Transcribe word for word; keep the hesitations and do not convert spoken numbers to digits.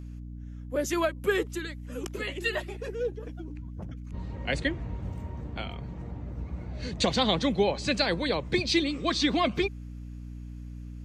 Where's your white bitch? Ice cream? 啊、uh, 早上好，中国！现在我要冰淇淋，我喜欢冰。